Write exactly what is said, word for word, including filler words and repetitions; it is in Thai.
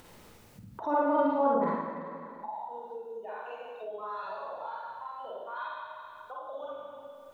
คนเมืองชนอ่ะอ๋อคืออยากให้โทรมาแล้วบอกว่าถ้าเกิดว่าน้องตูน